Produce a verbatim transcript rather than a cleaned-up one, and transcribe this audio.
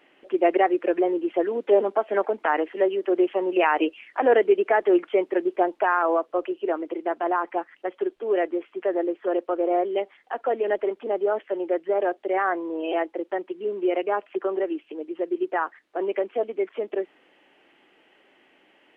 da gravi problemi di salute non possono contare sull'aiuto dei familiari. A loro è dedicato il centro di Cancao, a pochi chilometri da Balaca. La struttura, gestita dalle suore poverelle, accoglie una trentina di orfani da zero a tre anni e altrettanti bimbi e ragazzi con gravissime disabilità. Quando i cancelli del centro